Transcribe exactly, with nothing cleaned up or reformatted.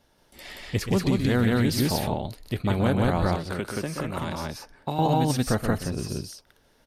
It would, it would be very, very useful if my web browser could synchronize all of its preferences